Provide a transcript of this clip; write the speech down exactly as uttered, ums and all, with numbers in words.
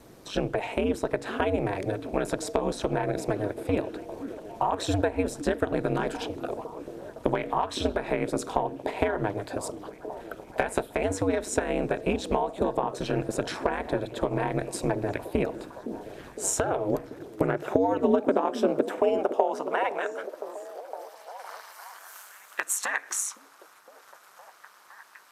Oxygen behaves like a tiny magnet when it's exposed to a magnet's magnetic field. Oxygen behaves differently than nitrogen, though. The way oxygen behaves is called paramagnetism. That's a fancy way of saying that each molecule of oxygen is attracted to a magnet's magnetic field. So, when I pour the liquid oxygen between the poles of the magnet, it sticks.